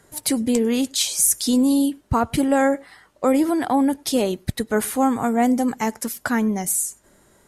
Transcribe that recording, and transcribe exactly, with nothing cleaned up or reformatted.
To be rich, skinny, popular, or even own a cape to perform a random act of kindness.